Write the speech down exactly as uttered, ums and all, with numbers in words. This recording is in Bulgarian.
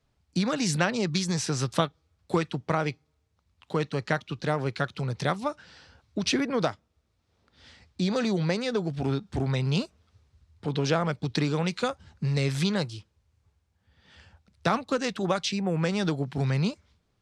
Има ли знание бизнеса за това, което прави, което е както трябва и както не трябва? Очевидно да. Има ли умение да го промени? Продължаваме по триъгълника. Не винаги. Там, където обаче има умение да го промени,